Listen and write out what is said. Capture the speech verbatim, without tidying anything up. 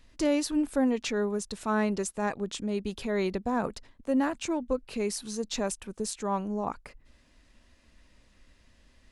Days when furniture was defined as that which may be carried about, the natural bookcase was a chest with a strong lock.